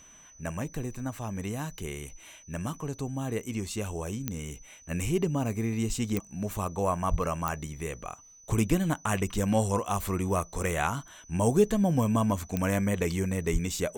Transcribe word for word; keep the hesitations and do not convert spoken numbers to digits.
na maikarĩte na family yake na makoretwo marĩa irio cia hwaĩ-inĩ na nĩ hĩndĩ maragĩrĩria ciĩgiĩ mũbango wa mambura ma Dithemba. Kũringana na andĩki a mohoro a bũrũri wa Korea, maugĩte mamwe ma mabuku marĩa mendagio nenda-inĩ cia